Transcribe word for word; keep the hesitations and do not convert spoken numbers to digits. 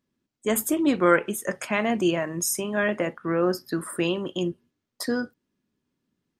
Justin Bieber is a Canadian singer that rose to fame in two